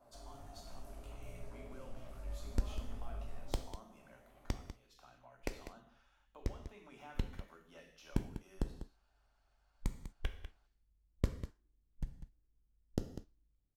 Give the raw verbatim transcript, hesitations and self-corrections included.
On this topic, we will be producing this podcast on the American economy as time marches on. But one thing we haven't covered yet, Joe, is